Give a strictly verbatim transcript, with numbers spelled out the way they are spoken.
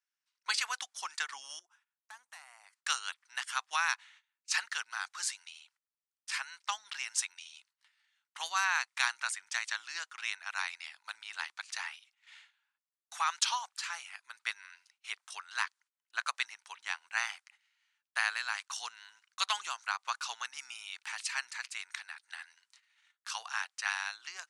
ไม่ใช่ว่าทุกคนจะรู้ตั้งแต่เกิดนะครับว่าฉันเกิดมาเพื่อสิ่งนี้ฉันต้องเรียนสิ่งนี้เพราะว่าการตัดสินใจจะเลือกเรียนอะไรเนี่ยมันมีหลายปัจจัยความชอบใช่ฮะมันเป็นเหตุผลหลักแล้วก็เป็นเหตุผลอย่างแรกแต่หลายๆคนก็ต้องยอมรับว่าเขาไม่ได้มีแพชชั่นชัดเจนขนาดนั้นเขาอาจจะเลือก